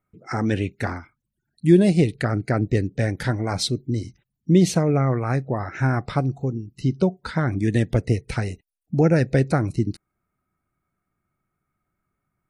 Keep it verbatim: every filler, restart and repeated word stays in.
อเมริกาอยู่ในเหตุการณ์การเปลี่ยนแปลงครั้งล่าสุดนี้มีชาวลาวหลายกว่า ห้าพัน คนที่ตกค้างอยู่ในประเทศไทยบ่ได้ไปตั้งถิ่น